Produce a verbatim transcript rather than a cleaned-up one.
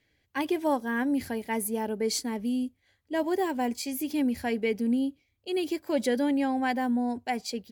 اگه واقعا میخوای قضیه رو بشنوی، لابد اول چیزی که میخوای بدونی اینه که کجا دنیا اومدم و بچگی